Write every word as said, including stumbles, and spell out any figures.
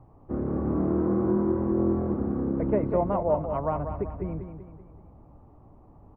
Okay, so on that one, I ran a sixteen